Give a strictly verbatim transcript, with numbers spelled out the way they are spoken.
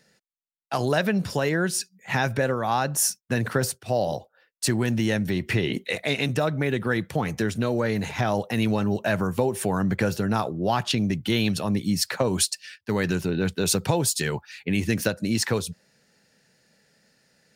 eleven players have better odds than Chris Paul to win the M V P. And Doug made a great point. There's no way in hell anyone will ever vote for him because they're not watching the games on the East Coast the way they're, they're, they're supposed to. And he thinks that's an East Coast